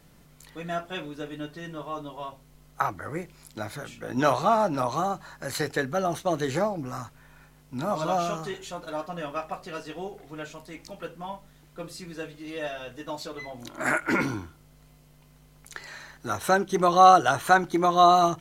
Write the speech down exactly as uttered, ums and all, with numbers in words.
Oui, mais après, vous avez noté Nora, Nora. Ah, ben oui. La fa... Nora, Nora, c'était le balancement des jambes, là. Nora. Alors, chantez, chantez. Alors, attendez, on va repartir à zéro. Vous la chantez complètement, comme si vous aviez euh, des danseurs devant vous. La femme qui m'aura, la femme qui m'aura,